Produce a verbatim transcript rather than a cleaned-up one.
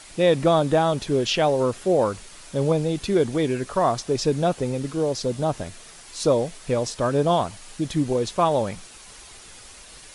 They had gone down to a shallower ford, and when they two had waded across, they said nothing and the girl said nothing. So Hale started on, the two boys following.